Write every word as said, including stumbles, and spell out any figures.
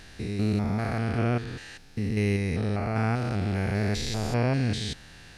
Ilana, Ilana,